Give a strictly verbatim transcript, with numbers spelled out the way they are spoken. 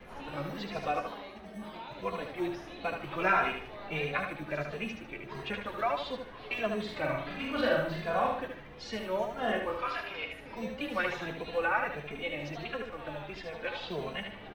una musica barocca, forme più particolari e anche più caratteristiche, il concerto grosso e la musica rock. Che cos'è la musica rock se non qualcosa che continua a essere popolare perché viene eseguita di fronte a moltissime persone